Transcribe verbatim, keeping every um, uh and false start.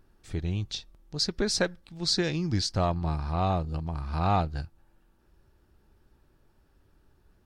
diferente, você percebe que você ainda está amarrado, amarrada